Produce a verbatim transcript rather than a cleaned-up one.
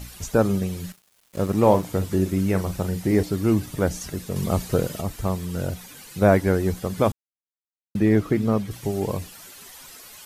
ställning överlag för att bli V M, att han inte är så ruthless liksom, att, att han eh, vägrar ge upp en plats. Det är skillnad på